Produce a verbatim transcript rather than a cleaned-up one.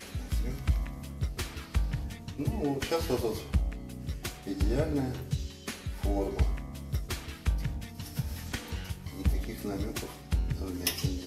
Ну, вот сейчас вот, вот идеальная форма. Никаких намеков на вмятины.